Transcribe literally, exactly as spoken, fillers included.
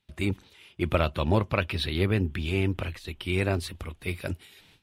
ti y para tu amor, para que se lleven bien, para que se quieran, se protejan.